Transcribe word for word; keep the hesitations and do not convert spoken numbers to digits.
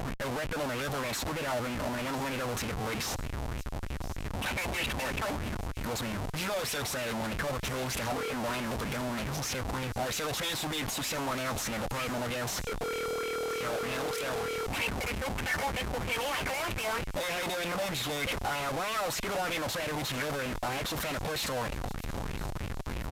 a weapon on a river and Squid Island on a one-hundred over to the police. Trust me, you know so excited when the cover chose to hold it and line over down and also or so transferred it to someone else in the apartment, I guess. Yo, man, what's that? Hey, how you doing? My name's Jake. Uh, well, I was skipping on in the side of Richard River and I actually found a push story.